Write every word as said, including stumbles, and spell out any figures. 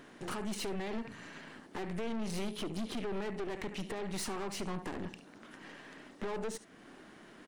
traditionnelle Agde Music, dix kilomètres de la capitale du Sahara occidental. Lors de